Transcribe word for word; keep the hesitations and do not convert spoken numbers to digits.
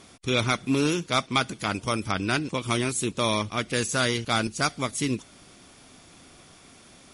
เพื่อรับมือกับมาตรการผ่อนผันนั้นพวกเขายังสืบต่อเอาใจใส่การซักวัคซีน